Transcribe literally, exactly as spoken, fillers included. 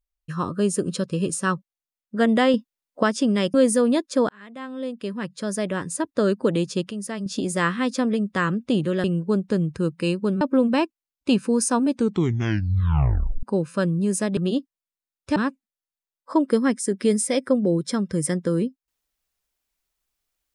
họ gây dựng cho thế hệ sau. Gần đây, quá trình này, người giàu nhất châu Á đang lên kế hoạch cho giai đoạn sắp tới của đế chế kinh doanh trị giá hai trăm lẻ tám tỷ đô la. Walton thừa kế Warren Bloomberg, tỷ phú sáu mươi tư tuổi này, cổ phần như gia đình Mỹ. Theo H, khung kế hoạch dự kiến sẽ công bố trong thời gian tới.